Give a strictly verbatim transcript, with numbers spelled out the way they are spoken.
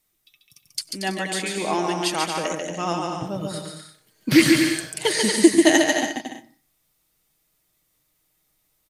Number, Number two, two, almond chocolate. chocolate. Oh.